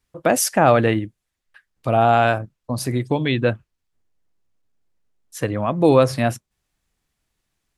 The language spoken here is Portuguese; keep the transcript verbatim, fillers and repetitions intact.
pescar, olha aí, para conseguir comida. Seria uma boa, assim. as-